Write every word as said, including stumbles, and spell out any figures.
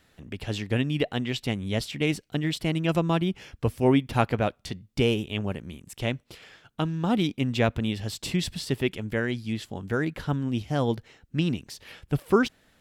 because you're going to need to understand yesterday's understanding of amari before we talk about today and what it means, okay? Amari in Japanese has two specific and very useful and very commonly held meanings. The first